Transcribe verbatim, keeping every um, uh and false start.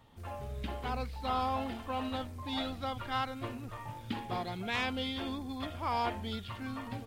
Got a song from the fields of cotton about a mammy whose heart beats true.